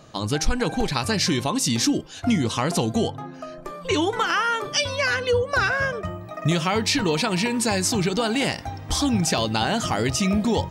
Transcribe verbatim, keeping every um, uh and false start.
胖子穿着裤衩在水房洗漱，女孩走过，流氓！哎呀，流氓！女孩赤裸上身在宿舍锻炼，碰巧男孩经过。